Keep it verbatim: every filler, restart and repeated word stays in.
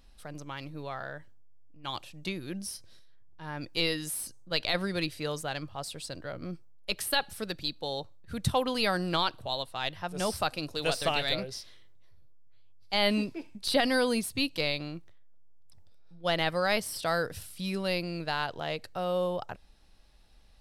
friends of mine who are not dudes, um, is like everybody feels that imposter syndrome, except for the people who totally are not qualified, have the, no fucking clue the what they're psychos. doing. And generally speaking, whenever I start feeling that like, oh, I